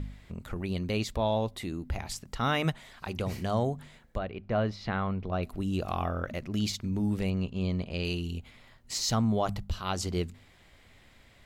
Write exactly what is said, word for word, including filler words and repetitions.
Korean baseball to pass the time. I don't know, but it does sound like we are at least moving in a somewhat positive